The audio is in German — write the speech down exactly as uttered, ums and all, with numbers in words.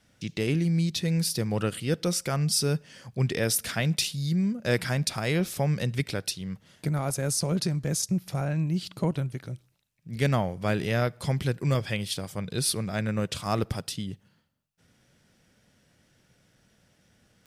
die Daily Meetings, der moderiert das Ganze und er ist kein Team, äh, kein Teil vom Entwicklerteam. Genau, also er sollte im besten Fall nicht Code entwickeln. Genau, weil er komplett unabhängig davon ist und eine neutrale Partie.